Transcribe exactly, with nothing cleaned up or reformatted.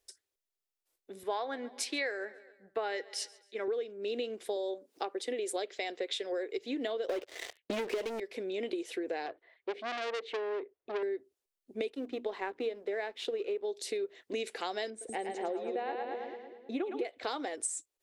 volunteer, but, you know, really meaningful opportunities like fan fiction, where if you know that, like, you're getting your community through that, if you know that you're, you're making people happy and they're actually able to leave comments and, and tell you that, you don't get comments